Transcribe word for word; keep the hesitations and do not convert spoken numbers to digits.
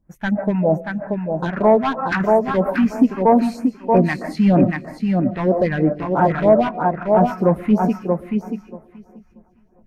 Están como, están como, arroba, arroba, astrofísicos en acción, en acción, todo pegadito, arroba, arroba, astrofísico, físico.